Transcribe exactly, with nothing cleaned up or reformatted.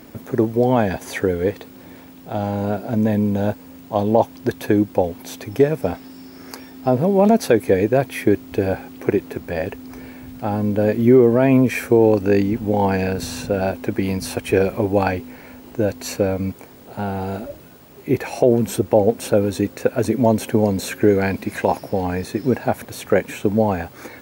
I put a wire through it uh, and then uh, I locked the two bolts together. I thought, well, that's okay, that should uh, put it to bed. And uh, you arrange for the wires uh, to be in such a, a way that um, uh, it holds the bolt, so as it as it wants to unscrew anti-clockwise, it would have to stretch the wire.